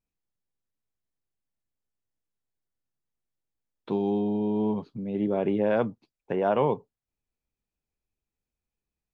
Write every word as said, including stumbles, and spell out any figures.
तो मेरी बारी है अब। तैयार हो?